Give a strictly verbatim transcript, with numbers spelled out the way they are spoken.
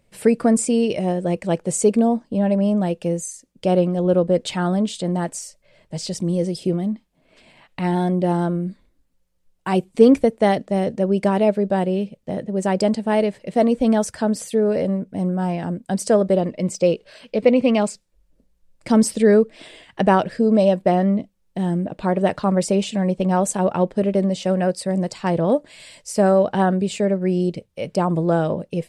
frequency, uh, like like the signal, you know what I mean, like is getting a little bit challenged, and that's that's just me as a human. And um, I think that that that, that we got everybody that, that was identified. If if anything else comes through in in my, um, I'm still a bit in, in state. If anything else comes through about who may have been um, a part of that conversation or anything else, I'll, I'll put it in the show notes or in the title. So um, be sure to read it down below if